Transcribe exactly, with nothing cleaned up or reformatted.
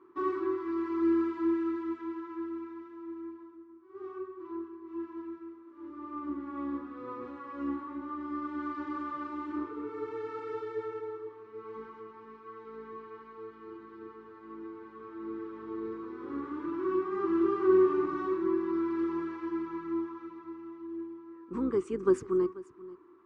Bun găsit, vă spune